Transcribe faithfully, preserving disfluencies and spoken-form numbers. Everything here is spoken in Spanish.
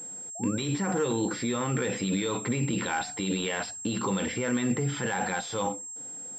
Dicha producción recibió críticas tibias y comercialmente fracasó.